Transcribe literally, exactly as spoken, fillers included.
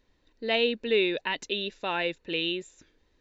Lay blue at e five, please.